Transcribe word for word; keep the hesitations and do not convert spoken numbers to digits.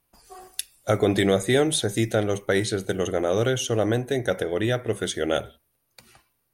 A continuación se citan los países de los ganadores solamente en categoría profesional.